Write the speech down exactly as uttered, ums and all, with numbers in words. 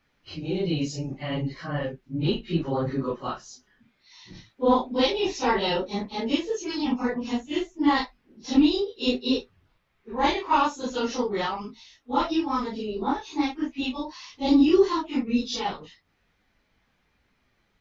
communities and, and kind of meet people on Google plus? Well, when you start out, and, and this is really important because this, not, to me, it, it right across the social realm, what you want to do, you want to connect with people, then you have to reach out.